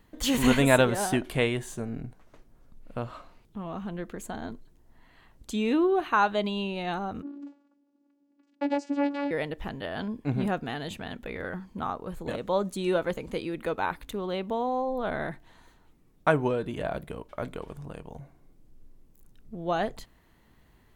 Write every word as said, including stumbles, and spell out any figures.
living out of yeah. a suitcase and ugh. Oh, one hundred percent. Do you have any um you're independent, mm-hmm. you have management, but you're not with a yeah. label. Do you ever think that you would go back to a label? Or I would, yeah, I'd go I'd go with a label. What